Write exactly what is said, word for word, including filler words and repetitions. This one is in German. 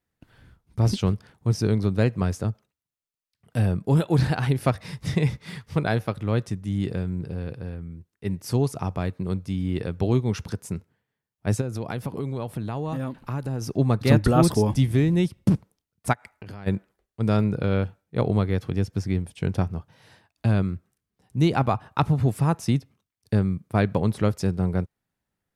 Passt schon. Holst du irgend so einen Weltmeister. Ähm, oder, oder einfach und einfach Leute, die ähm, äh, in Zoos arbeiten und die äh, Beruhigung spritzen. Weißt du, so einfach irgendwo auf der Lauer. Ja. Ah, da ist Oma Gertrud, so die will nicht. Pff, zack, rein. Und dann, äh, ja, Oma Gertrud, jetzt bist du geimpft. Schönen Tag noch. Ähm, nee, aber apropos Fazit, ähm, weil bei uns läuft es ja dann ganz